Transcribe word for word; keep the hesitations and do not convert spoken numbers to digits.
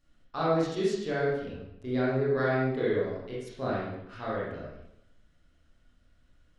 I was just joking, the younger Brian Goodall explained hurriedly.